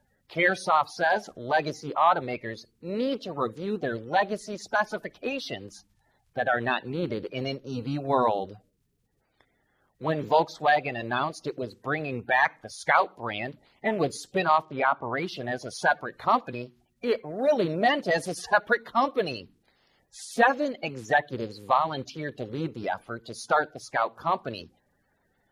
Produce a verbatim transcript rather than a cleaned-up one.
CareSoft says legacy automakers need to review their legacy specifications that are not needed in an E V world. When Volkswagen announced it was bringing back the Scout brand and would spin off the operation as a separate company, it really meant as a separate company. Seven executives volunteered to lead the effort to start the Scout company.